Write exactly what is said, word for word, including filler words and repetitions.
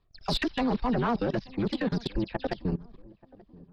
Aus Schriftstein und Form der Nase lässt sich die mögliche Höchstgeschwindigkeit berechnen.